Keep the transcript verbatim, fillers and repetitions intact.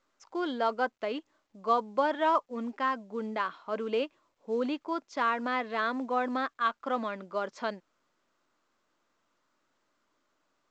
त्यसको लगत्तै गब्बर र उनका गुन्डाहरूले होलीको चाडमा रामगढमा आक्रमण गर्छन्।